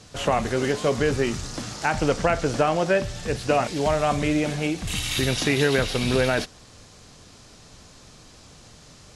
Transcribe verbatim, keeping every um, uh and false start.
restaurant because we get so busy. After the prep is done with it, it's done. You want it on medium heat. You can see here we have some really nice